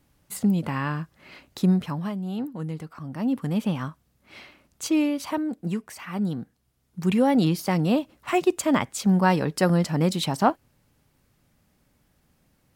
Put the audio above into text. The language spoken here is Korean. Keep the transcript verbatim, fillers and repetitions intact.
있습니다. 김병화님, 오늘도 건강히 보내세요. 칠삼육사님, 무료한 일상에 활기찬 아침과 열정을 전해주셔서